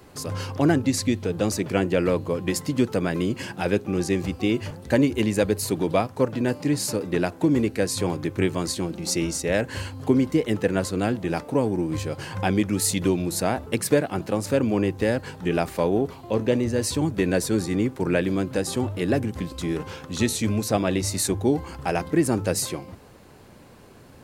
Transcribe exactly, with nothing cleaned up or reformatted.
On en discute dans ce grand dialogue de Studio Tamani avec nos invités, Kani Elisabeth Sogoba, coordinatrice de la communication de prévention du C I C R, Comité international de la Croix-Rouge, Amidou Sido Moussa, expert en transfert monétaire de la F A O, Organisation des Nations Unies pour l'alimentation et l'agriculture. Je suis Moussa Malé Sissoko à la présentation.